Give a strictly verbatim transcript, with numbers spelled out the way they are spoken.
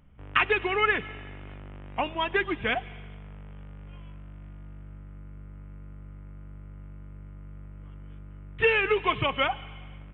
Adegorore, ọmọ Adegbite. Tí ìlú kò sọ̀fẹ́.